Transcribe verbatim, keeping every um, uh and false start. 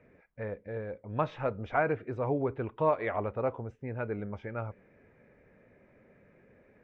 مشهد مش عارف إذا هو تلقائي على تراكم السنين هذه اللي مشيناها